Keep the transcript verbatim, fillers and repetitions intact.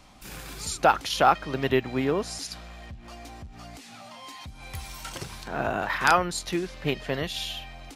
Stock Shock limited wheels. Uh, Houndstooth paint finish.